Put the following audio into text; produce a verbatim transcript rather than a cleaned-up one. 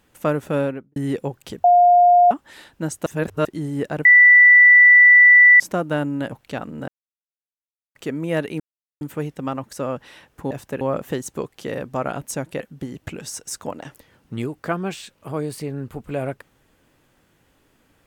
för för bi och nästa fredag i Ärvstaden och en och mer info hittar man också på efter på Facebook, bara att söka Bi plus Skåne. Newcomers har ju sin populära